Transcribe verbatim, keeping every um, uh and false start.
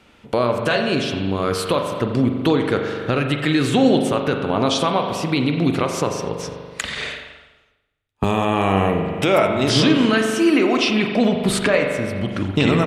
В дальнейшем ситуация-то будет только радикализовываться от этого, она же сама по себе не будет рассасываться. А, да, джин насилие очень легко выпускается из бутылки. Не, ну,